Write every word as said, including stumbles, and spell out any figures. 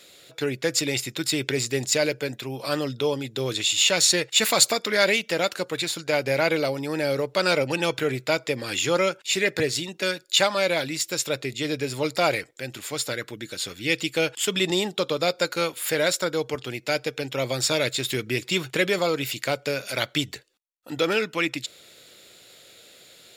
prioritățile instituției prezidențiale pentru anul două mii douăzeci și șase, șefa statului a reiterat că procesul de aderare la Uniunea Europeană rămâne o prioritate majoră și reprezintă cea mai realistă strategie de dezvoltare pentru fosta Republică Sovietică, subliniind totodată că fereastra de oportunitate pentru avansarea acestui obiectiv trebuie valorificată rapid. În domeniul politicii